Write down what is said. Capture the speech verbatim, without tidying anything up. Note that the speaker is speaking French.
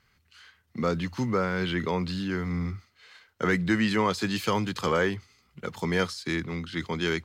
Bah, du coup, bah, j'ai grandi euh, avec deux visions assez différentes du travail. La première, c'est donc j'ai grandi avec